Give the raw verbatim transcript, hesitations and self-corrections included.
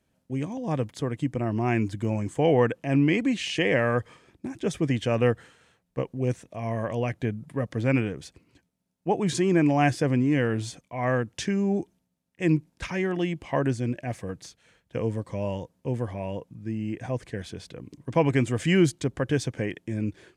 we all ought to sort of keep in our minds going forward and maybe share, not just with each other, but with our elected representatives. What we've seen in the last seven years are two entirely partisan efforts to overhaul, overhaul the healthcare system. Republicans refused to participate in